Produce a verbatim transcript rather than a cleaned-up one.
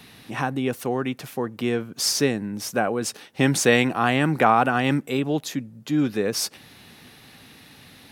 He had the authority to forgive sins. That was him saying, I am God, I am able to do this.